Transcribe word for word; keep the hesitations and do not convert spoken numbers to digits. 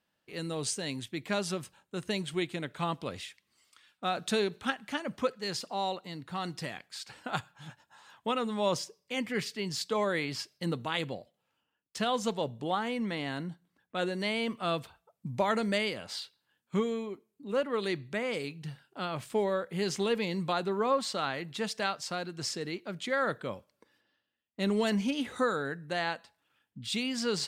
in those things because of the things we can accomplish. Uh, to p- kind of put this all in context, one of the most interesting stories in the Bible tells of a blind man by the name of Bartimaeus, who literally begged uh, for his living by the roadside just outside of the city of Jericho. And when he heard that Jesus